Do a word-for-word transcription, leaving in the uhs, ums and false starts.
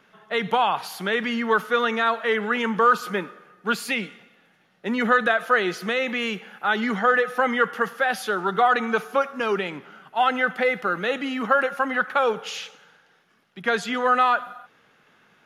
a boss. Maybe you were filling out a reimbursement receipt and you heard that phrase. Maybe uh, you heard it from your professor regarding the footnoting on your paper. Maybe you heard it from your coach because you were not